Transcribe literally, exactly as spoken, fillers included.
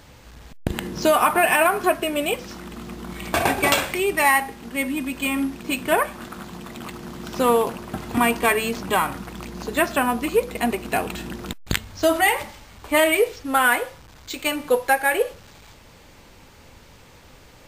So after around thirty minutes, you can see that gravy became thicker. So my curry is done. So just turn off the heat and take it out. So friends, here is my chicken kofta curry.